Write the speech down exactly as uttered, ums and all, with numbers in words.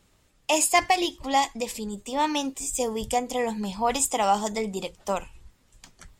Esta película definitivamente se ubica entre los mejores trabajos del director.